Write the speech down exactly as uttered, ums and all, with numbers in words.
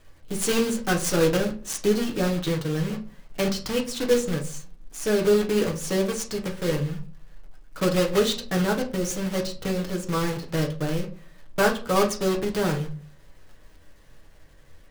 He seems a sober, steady young gentleman, and takes to business, so will be of service to the firm. Could have wished another person had turned his mind that way, but God's will be done.